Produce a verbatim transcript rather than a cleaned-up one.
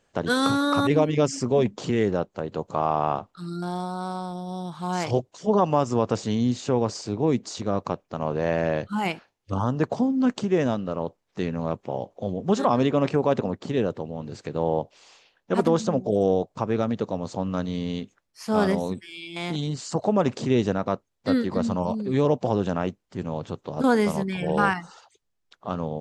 たり、かあ壁紙がすごい綺麗だったりとか、あ、はい。そこがまず私印象がすごい違かったので、はい。なんでこんな綺麗なんだろうっていうのがやっぱ思う。もちろんアメリカの教会とかも綺麗だと思うんですけど、やっぱあ、でも、どうしてもこう壁紙とかもそんなに、そうですあの、ね。いそこまで綺麗じゃなかったっていうか、うんうんそのうん。ヨーロッパほどじゃないっていうのがちょっとあっそうでたのすね。と、はい。あの、